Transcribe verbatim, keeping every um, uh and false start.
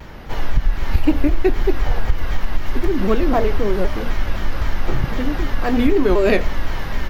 इतनी भोली भाली तो हो जाती है, और नींद में हो गए।